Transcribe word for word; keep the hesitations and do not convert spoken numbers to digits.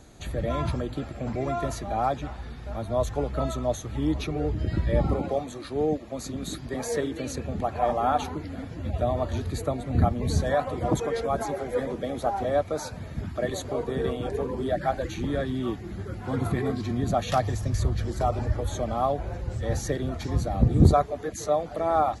Diferente, uma equipe com boa intensidade, mas nós colocamos o nosso ritmo, é, propomos o jogo, conseguimos vencer e vencer com um placar elástico. Então acredito que estamos no caminho certo e vamos continuar desenvolvendo bem os atletas para eles poderem evoluir a cada dia e quando o Fernando Diniz achar que eles têm que ser utilizados no profissional, é, serem utilizados. E usar a competição para